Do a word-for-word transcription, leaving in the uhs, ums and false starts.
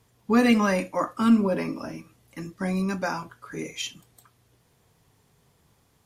wittingly or unwittingly, in bringing about creation.